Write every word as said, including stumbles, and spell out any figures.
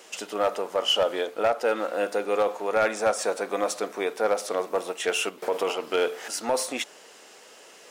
szczytu NATO w Warszawie latem tego roku. Realizacja tego następuje teraz, co nas bardzo cieszy, po to, żeby wzmocnić